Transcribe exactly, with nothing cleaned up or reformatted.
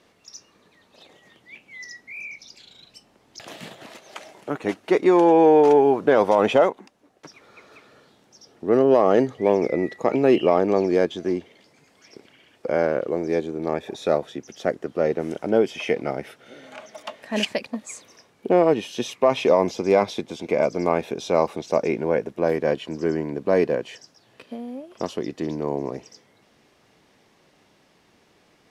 Okay, get your nail varnish out. Run a line along, and quite a neat line along the edge of the uh, along the edge of the knife itself, so you protect the blade. I mean, I know it's a shit knife. Kind of thickness? No, just just splash it on so the acid doesn't get out of the knife itself and start eating away at the blade edge and ruining the blade edge. Okay. That's what you do normally.